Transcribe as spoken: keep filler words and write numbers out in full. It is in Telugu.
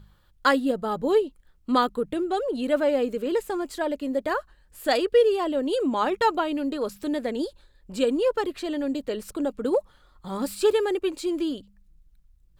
అయ్యబాబోయ్! మా కుటుంబం ఇరవై ఐదు వేల సంవత్సరాల కిందట సైబీరియాలోని మాల్టా బాయ్ నుండి వస్తున్నదని జన్యు పరీక్షల నుండి తెలుసుకున్నప్పుడు ఆశ్చర్యమనిపించింది.